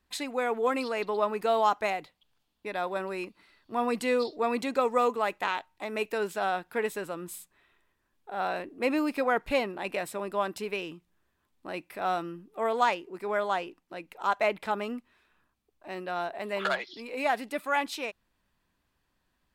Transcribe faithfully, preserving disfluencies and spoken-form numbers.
actually wear a warning label when we go op-ed. You know, when we when we do when we do go rogue like that and make those uh, criticisms. Uh, maybe we could wear a pin, I guess, when we go on T V, like um, or a light. We could wear a light, like op-ed coming, and uh, and then right. yeah, to differentiate.